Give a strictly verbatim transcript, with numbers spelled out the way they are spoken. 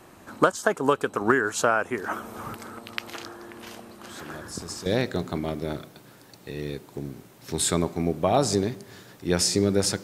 Let's take a look at the rear side here. Chamado C C R, que é uma camada é, com, funciona como base, né? E acima dessa